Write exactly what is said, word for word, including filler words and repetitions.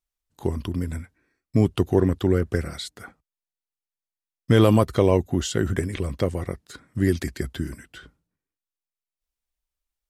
koontuminen, muuttokuorma tulee perästä. Meillä on matkalaukuissa yhden illan tavarat, viltit ja tyynyt.